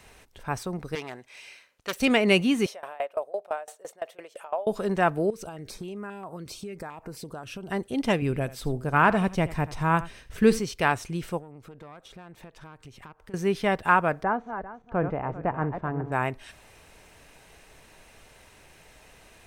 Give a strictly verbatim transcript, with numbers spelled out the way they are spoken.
Fassung bringen. Das Thema Energiesicherheit Europas ist natürlich auch in Davos ein Thema und hier gab es sogar schon ein Interview dazu. Gerade hat ja Katar Flüssiggaslieferungen für Deutschland vertraglich abgesichert, aber das könnte erst der Anfang sein.